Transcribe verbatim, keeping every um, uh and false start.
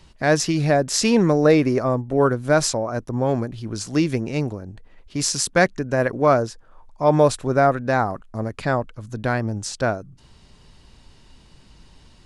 As he had seen Milady on board a vessel at the moment he was leaving England, he suspected that it was, almost without a doubt, on account of the diamond stud.